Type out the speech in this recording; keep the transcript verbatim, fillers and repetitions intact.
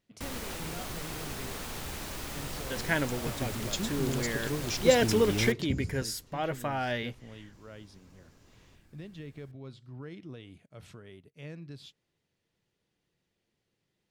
That's kind of what we're talking about too, where, yeah, it's a little tricky because Spotify... rising here. And then Jacob was greatly afraid and distressed.